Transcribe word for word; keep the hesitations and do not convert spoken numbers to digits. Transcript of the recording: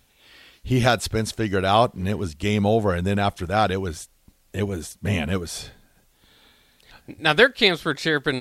he had Spence figured out, and it was game over. And then after that, it was, it was, man, it was. Now their camps were chirping